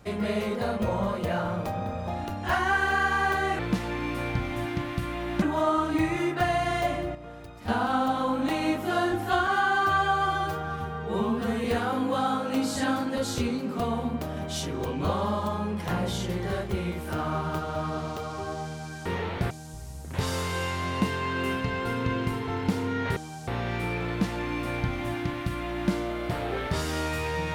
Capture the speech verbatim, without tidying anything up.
美美的模样，爱我预备，逃离芬芳。我们仰望理想的星空，是我梦开始的地方。